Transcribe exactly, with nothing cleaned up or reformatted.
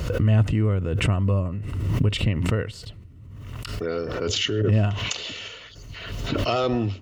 Matthew or the trombone? Which came first? Yeah, that's true. Yeah. Um,